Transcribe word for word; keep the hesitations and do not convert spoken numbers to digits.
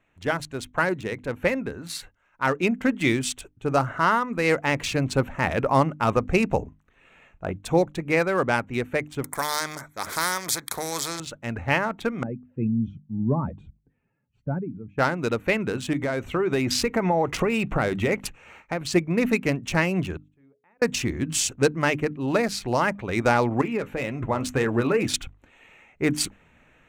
justice project, offenders are introduced to the harm their actions have had on other people. They talk together about the effects of crime, the harms it causes, and how to make things right. Studies have shown that offenders who go through the Sycamore Tree Project have significant changes to attitudes that make it less likely they'll re-offend once they're released. It's